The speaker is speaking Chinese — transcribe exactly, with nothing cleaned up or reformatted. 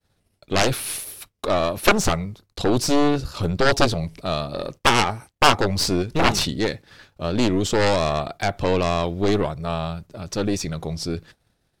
来呃分散投资很多这种呃大大公司、大企业，呃，例如说呃 Apple 啦、微软啦，呃这类型的公司。